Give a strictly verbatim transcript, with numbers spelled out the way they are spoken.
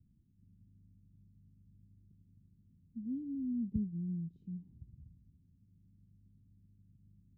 демоны да винчи.